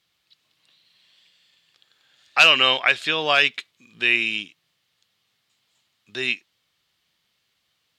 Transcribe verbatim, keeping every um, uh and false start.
I don't know. I feel like they, they,